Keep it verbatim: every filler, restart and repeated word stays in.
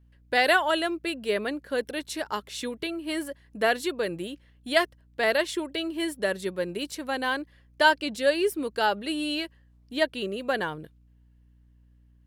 پیرا Olympic گیمَن خٲطرٕ چھِ اکھ شوٹنگ ہٕنٛز درجہٕ بندی یتھ پیرا شوٹنگ ہٕنٛز درجہٕ بندی چھِ وَنان تاکہِ جایز مُقابلہٕ یِیہِ یقینی بناونہٕ۔